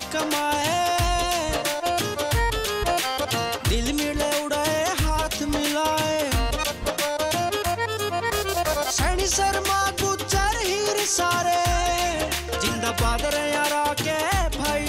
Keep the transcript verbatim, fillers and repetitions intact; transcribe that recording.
कमाए, दिल मिले उड़ाए हाथ मिलाए, सैनी शर्मा गुज्जर हीर सारे जिंदाबाद रे यारा के भाई